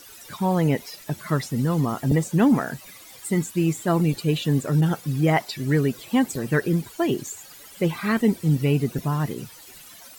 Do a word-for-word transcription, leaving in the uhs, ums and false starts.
calling it a carcinoma a misnomer, since these cell mutations are not yet really cancer. They're in place. They haven't invaded the body.